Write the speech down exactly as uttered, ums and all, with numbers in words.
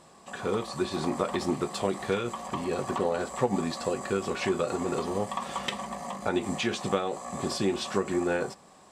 curves. This isn't that isn't the tight curve. The uh, the guy has a problem with these tight curves. I'll show you that in a minute as well. And you can just about you can see him struggling there.